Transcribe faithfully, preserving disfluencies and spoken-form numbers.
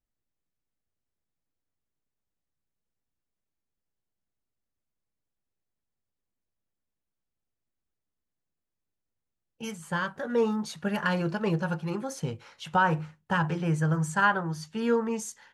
Exatamente. Porque, ai, eu também, eu tava que nem você. Tipo, ai, tá, beleza, lançaram os filmes,